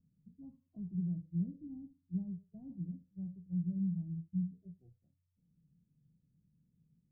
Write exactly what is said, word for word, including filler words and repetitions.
De klacht over de werkgelegenheid blijft duidelijk welke problemen wij nog moeten oplossen.